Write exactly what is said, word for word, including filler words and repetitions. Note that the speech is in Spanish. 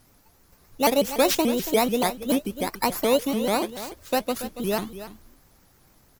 La respuesta inicial de la crítica a Estados Unidos fue positiva.